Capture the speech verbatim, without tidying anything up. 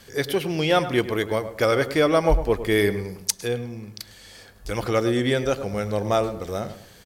Esto es muy amplio porque cada vez que hablamos, porque eh, tenemos que hablar de viviendas, como es normal, ¿verdad?